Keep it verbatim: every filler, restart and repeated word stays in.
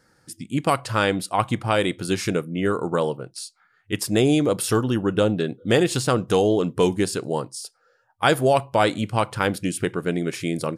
The Epoch Times occupied a position of near irrelevance. Its name, absurdly redundant, managed to sound dull and bogus at once. I've walked by Epoch Times newspaper vending machines on